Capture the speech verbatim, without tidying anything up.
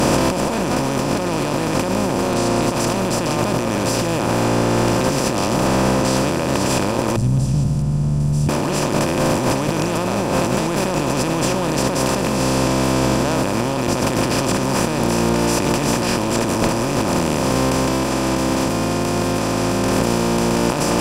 Regardez avec amour, et parce qu'il ne s'agit pas d'aimer le ciel, écoutez, suivez la douceur de vos émotions. Si vous le souhaitez, vous pouvez devenir amour, vous pouvez faire de vos émotions un espace très doux. Là, l'amour n'est pas quelque chose que vous faites, c'est quelque chose que vous pouvez devenir.